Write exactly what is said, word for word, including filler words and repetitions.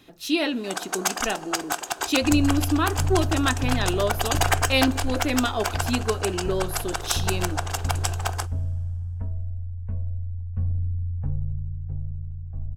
achiel mia ochiko gi praboro. Chiegni nus mar puothe ma Kenya loso en puothe ma ok tigo e loso chiemo.